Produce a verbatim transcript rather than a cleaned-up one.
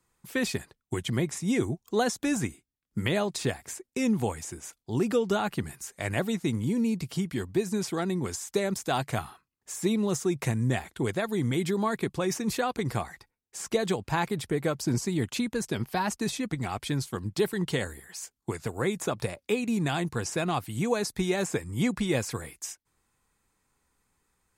efficient, which makes you less busy. Mail checks, invoices, legal documents, and everything you need to keep your business running with Stamps dot com. Seamlessly connect with every major marketplace and shopping cart. Schedule package pickups and see your cheapest and fastest shipping options from different carriers, with rates up to eighty-nine percent off U S P S and U P S rates.